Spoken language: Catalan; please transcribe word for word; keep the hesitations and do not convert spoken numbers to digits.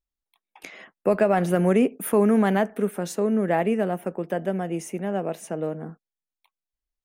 Poc abans de morir fou nomenat professor honorari de la Facultat de Medicina de Barcelona.